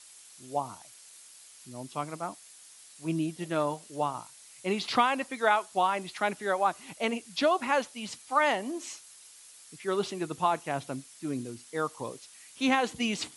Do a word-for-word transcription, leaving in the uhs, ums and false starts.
why. You know what I'm talking about? We need to know why. And he's trying to figure out why, and he's trying to figure out why. And he, Job has these friends. If you're listening to the podcast, I'm doing those air quotes. He has these